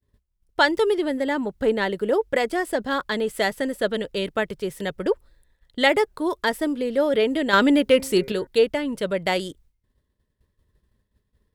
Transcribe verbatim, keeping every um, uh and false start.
పంతొమ్మిది వందల ముప్పై నాలుగులో ప్రజాసభ అనే శాసనసభను ఏర్పాటు చేసినప్పుడు, లడఖ్కు అసెంబ్లీలో రెండు నామినేటెడ్ సీట్లు కేటాయించబడ్డాయి.